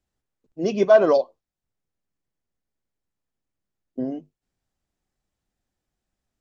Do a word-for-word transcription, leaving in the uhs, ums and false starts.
نيجي بقى للعقد. مم.